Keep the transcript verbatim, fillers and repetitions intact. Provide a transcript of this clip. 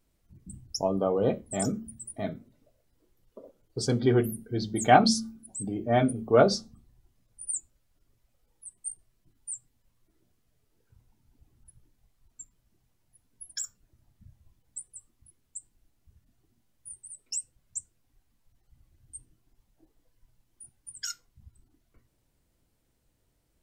all the way n n. So simply which becomes dn equals